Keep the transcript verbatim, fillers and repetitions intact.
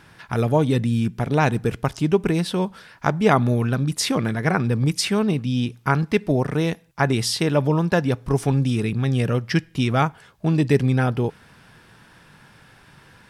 alla voglia di parlare per partito preso, abbiamo l'ambizione, la grande ambizione di anteporre ad esse la volontà di approfondire in maniera oggettiva un determinato